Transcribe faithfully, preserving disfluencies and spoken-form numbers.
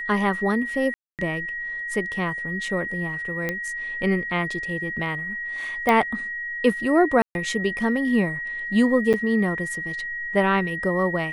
"I have one favor to beg," said Catherine shortly afterwards, in an agitated manner, "that if your brother should be coming here, you will give me notice of it, that I may go away."